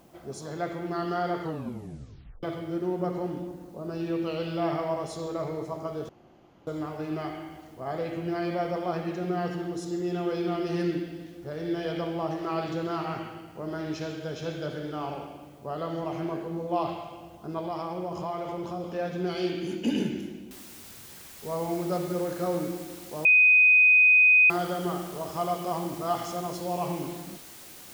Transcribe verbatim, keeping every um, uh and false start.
يصلح لكم أعمالكم لكم ذنوبكم ومن يطع الله ورسوله فقد فاز عظيما. وعليكم يا عباد الله بجماعة المسلمين وإمامهم، فإن يد الله مع الجماعة ومن شد شد في النار. واعلموا رحمكم الله أن الله هو خالق الخلق أجمعين وهو مدبر الكون، وهو آدم وخلقهم فأحسن صورهم